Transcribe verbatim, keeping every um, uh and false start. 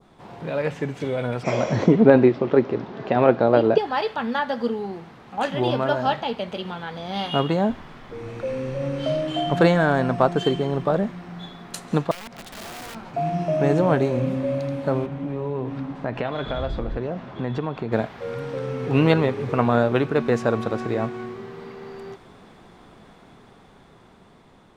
அழகாக சிரிச்சிருவேன் சொன்னேன். இதுதான் சொல்கிற கேமரா காலம் இல்லை மாதிரி பண்ணாத குரு. ஆல்ரெடி எவ்வளோ ஹர்ட் ஆகிட்டேன் தெரியுமா நான். அப்படியா? அப்புறம் நான் என்னை பார்த்து சிரிக்கங்கன்னு பாரு. இன்னும் பா நிஜமாடி. ஐயோ நான் கேமரா காலாக சொல்ல சரியா? நிஜமாக கேட்குறேன். உண்மையாலுமே இப்போ நம்ம வெளிப்படையாக பேச ஆரம்பிச்சிடலாம் சரியா?